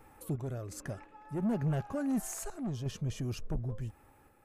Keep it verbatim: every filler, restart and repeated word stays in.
Góralska. Jednak na koniec sami żeśmy się już pogubili.